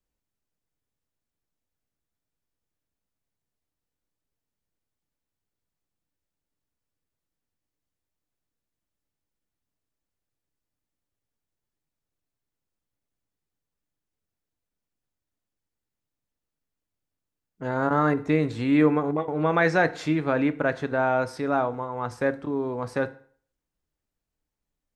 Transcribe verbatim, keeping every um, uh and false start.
Ah, entendi. Uma, uma, uma mais ativa ali para te dar, sei lá, uma, uma certo, uma certa.